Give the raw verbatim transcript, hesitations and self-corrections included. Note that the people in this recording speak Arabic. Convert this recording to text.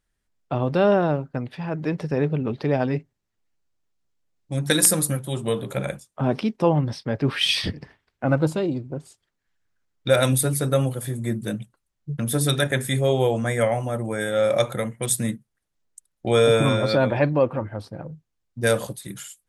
اهو ده. كان في حد انت تقريبا اللي قلت لي عليه. وانت لسه ما سمعتوش برضو كالعادة. اكيد طبعا ما سمعتوش. انا بسيف بس. لا، المسلسل دمه خفيف جدا. المسلسل ده كان فيه هو ومي عمر وأكرم حسني، اكرم حسني، انا وده بحب اكرم حسني قوي. خطير.